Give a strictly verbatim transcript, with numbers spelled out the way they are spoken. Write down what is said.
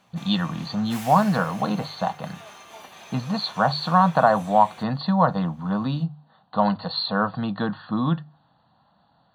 eateries, and you wonder, wait a second, is this restaurant that I walked into, are they really going to serve me good food?